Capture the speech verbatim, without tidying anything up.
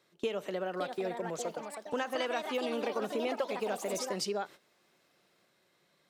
quiero celebrarlo quiero aquí celebrarlo hoy con vosotros. Con vosotros. Una celebración y un reconocimiento que quiero hacer extensiva